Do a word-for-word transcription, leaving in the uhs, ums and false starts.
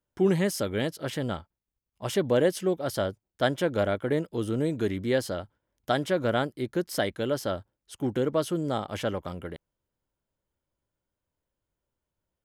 पूण हें सगळेंच अशें ना. अशे बरेच लोक आसात, तांच्या घराकडेन अजुनूय गरिबी आसा, तांच्या घरांत एकच सायकल आसा, स्कूटरपासून ना अशा लोकांकडेन.